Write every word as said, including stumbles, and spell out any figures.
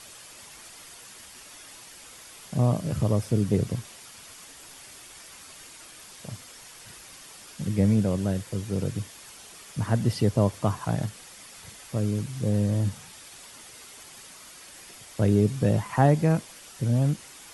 اه خلاص البيضة. صح. جميلة والله الفزورة دي، محدش يتوقعها يعني. طيب آه، طيب آه، حاجة، تمام،